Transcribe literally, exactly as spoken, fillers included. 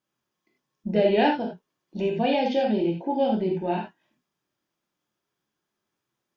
D'ailleurs, les voyageurs et les coureurs des bois